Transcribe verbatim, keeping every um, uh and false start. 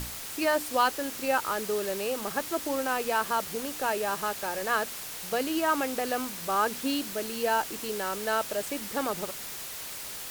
स्य स्वातन्त्र्य आन्दोलने महत्त्वपूर्णायाः भूमिकायाः कारणात् बलिया मण्डलं बाघी बलिया इति नाम्ना प्रसिद्धम् अभवत्।